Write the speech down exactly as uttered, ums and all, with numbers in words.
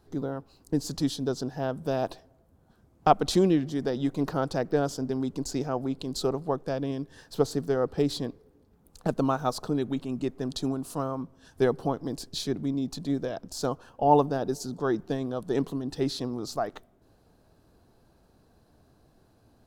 particular institution doesn't have that opportunity to do that, you can contact us, and then we can see how we can sort of work that in, especially if they're a patient at the My House Clinic, we can get them to and from their appointments should we need to do that. So all of that is a great thing of the implementation was like